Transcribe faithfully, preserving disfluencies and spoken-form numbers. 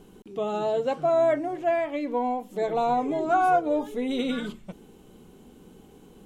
Pas à pas, nous arrivons faire l'amour à vos filles.